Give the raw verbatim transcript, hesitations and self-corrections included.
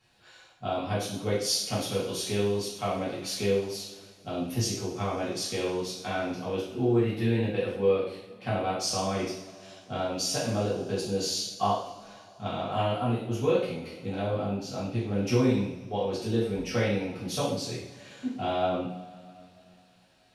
Um, I have some great transferable skills, paramedic skills, um, physical paramedic skills, and I was already doing a bit of work kind of outside, um, setting my little business up, uh, and, and it was working, you know, and, and people were enjoying what I was delivering, training and consultancy. Um,